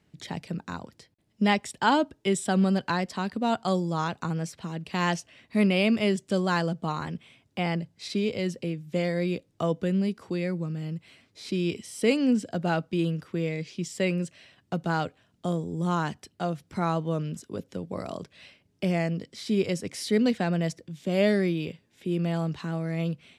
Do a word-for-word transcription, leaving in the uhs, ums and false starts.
check him out. Next up is someone that I talk about a lot on this podcast. Her name is Delilah Bond, and she is a very openly queer woman. She sings about being queer. She sings about a lot of problems with the world, and she is extremely feminist, very female empowering,